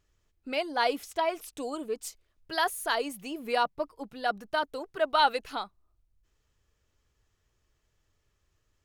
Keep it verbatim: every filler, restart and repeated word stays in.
ਮੈਂ lifestyle store ਵਿੱਚ plus size ਦੀ ਵਿਆਪਕ ਉਪਲੱਬਧਤਾ ਤੋਂ ਪ੍ਰਭਾਵਿਤ ਹਾਂ।